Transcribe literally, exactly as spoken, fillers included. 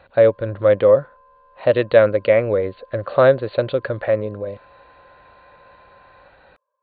I opened my door, headed down the gangways, and climbed the central companionway.